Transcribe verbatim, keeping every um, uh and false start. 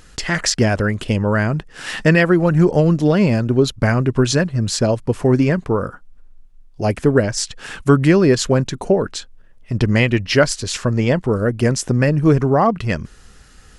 tax gathering came around, and everyone who owned land was bound to present himself before the emperor. Like the rest, Virgilius went to court and demanded justice from the emperor against the men who had robbed him.